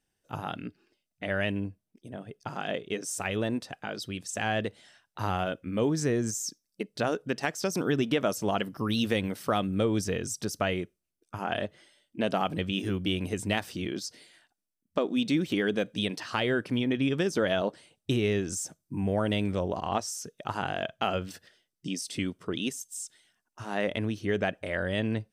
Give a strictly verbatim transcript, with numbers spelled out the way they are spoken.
Um, Aaron, you know, uh, is silent, as we've said. Uh, Moses, it does, the text doesn't really give us a lot of grieving from Moses, despite uh, Nadav and Avihu being his nephews. But we do hear that the entire community of Israel is mourning the loss uh, of these two priests. Uh, and we hear that Aaron